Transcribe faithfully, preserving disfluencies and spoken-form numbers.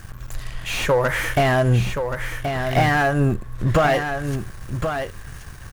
Sure. And sure. And and but and, but